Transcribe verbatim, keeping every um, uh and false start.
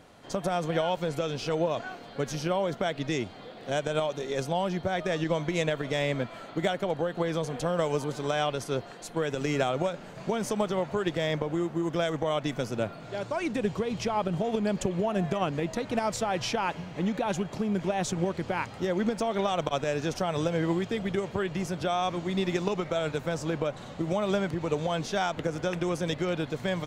Sometimes when your offense doesn't show up, but you should always pack your D. That, that all, as long as you pack that, you're going to be in every game. And we got a couple breakaways on some turnovers, which allowed us to spread the lead out. It wasn't so much of a pretty game, but we, we were glad we brought our defense today. Yeah, I thought you did a great job in holding them to one and done. They take an outside shot, and you guys would clean the glass and work it back. Yeah, we've been talking a lot about that. It's just trying to limit people. We think we do a pretty decent job, and we need to get a little bit better defensively, but we want to limit people to one shot because it doesn't do us any good to defend for